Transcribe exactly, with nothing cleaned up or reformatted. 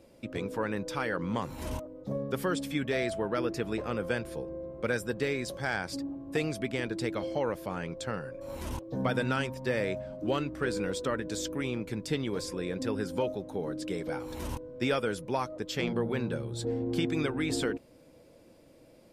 sleeping for an entire month. The first few days were relatively uneventful, but as the days passed, things began to take a horrifying turn. By the ninth day, one prisoner started to scream continuously until his vocal cords gave out. The others blocked the chamber windows, keeping the research